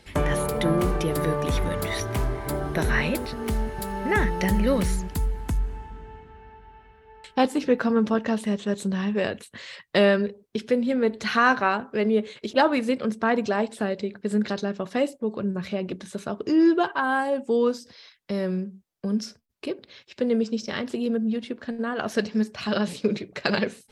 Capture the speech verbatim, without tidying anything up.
das du dir wirklich wünschst. Bereit? Na, dann los! Herzlich willkommen im Podcast Herzwärts und Heilwärts. Ähm, ich bin hier mit Tara. Wenn ihr, ich glaube, ihr seht uns beide gleichzeitig. Wir sind gerade live auf Facebook und nachher gibt es das auch überall, wo es ähm, uns gibt. Ich bin nämlich nicht der Einzige hier mit dem YouTube-Kanal. Außerdem ist Taras YouTube-Kanal